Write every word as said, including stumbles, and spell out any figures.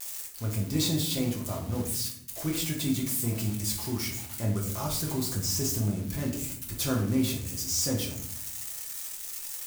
When conditions change without notice, quick strategic thinking is crucial, and with obstacles consistently impending, determination is essential.